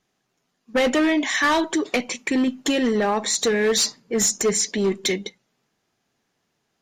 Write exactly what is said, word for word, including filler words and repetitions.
Whether and how to ethically kill lobsters is disputed.